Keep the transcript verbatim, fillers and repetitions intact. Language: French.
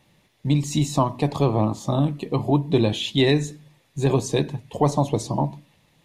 mille six cent quatre-vingt-cinq route de la Chiéze, zéro sept, trois cent soixante